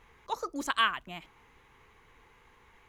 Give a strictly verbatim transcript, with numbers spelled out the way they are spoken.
ก็คือกูสะอาดไง